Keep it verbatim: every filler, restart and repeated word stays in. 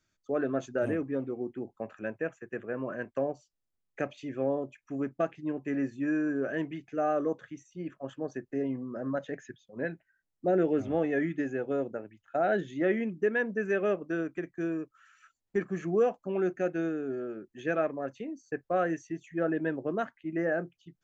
soit le match d'aller ouais. ou bien de retour contre l'Inter, c'était vraiment intense, captivant, tu ne pouvais pas clignoter les yeux, un but là, l'autre ici, franchement, c'était une, un match exceptionnel. Malheureusement, ouais. il y a eu des erreurs d'arbitrage, il y a eu des, même des erreurs de quelques, quelques joueurs, comme le cas de Gérard Martins. C'est pas, si tu as les mêmes remarques, il est un petit